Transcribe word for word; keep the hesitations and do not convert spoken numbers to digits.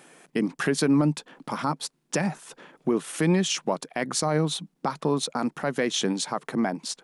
Imprisonment, perhaps death, will finish what exiles, battles, and privations have commenced.